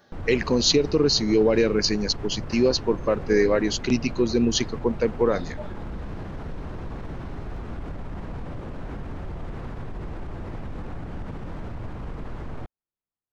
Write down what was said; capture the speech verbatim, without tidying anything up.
El concierto recibió varias reseñas positivas por parte de varios críticos de música contemporánea.